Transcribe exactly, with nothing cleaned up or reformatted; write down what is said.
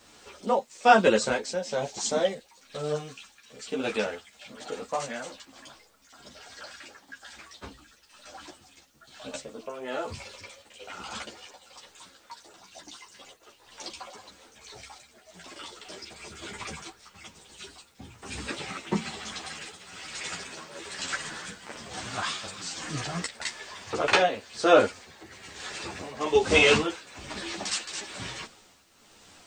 Not fabulous access, I have to say. Um, let's give it a go. Let's get the bung out. Let's get the bung out. Okay, so, on humble King Edward.